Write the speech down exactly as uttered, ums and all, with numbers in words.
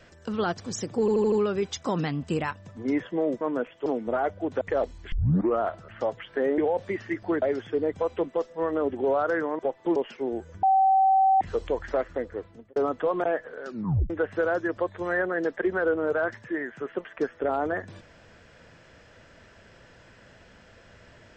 Vlatko Sekulović komentira. Mi smo u tome što u mraku da kao saopštenju opisi koji daju se nek potom potpuno ne odgovaraju, ono potpuno su sa tog sastanka. Prema tome da se radi o potpuno jednoj neprimerenoj reakciji sa srpske strane.